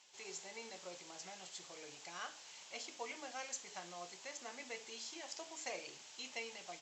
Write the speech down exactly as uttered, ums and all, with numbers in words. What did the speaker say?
δεν είναι προετοιμασμένος ψυχολογικά, έχει πολύ μεγάλες πιθανότητες να μην πετύχει αυτό που θέλει. Είτε είναι